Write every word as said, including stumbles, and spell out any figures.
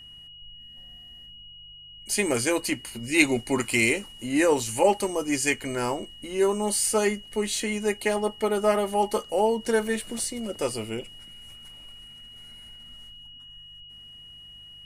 Sim, mas eu tipo digo o porquê e eles voltam-me a dizer que não e eu não sei depois sair daquela para dar a volta outra vez por cima, estás a ver?